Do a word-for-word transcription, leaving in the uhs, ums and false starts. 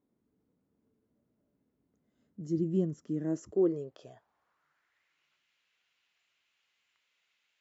деревенские раскольники